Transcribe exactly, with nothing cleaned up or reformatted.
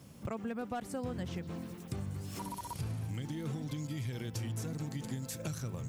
პრობლემა ბარსელონაში. Media Holding-ი ჰერეთი წარმოგიდგენთ ახალ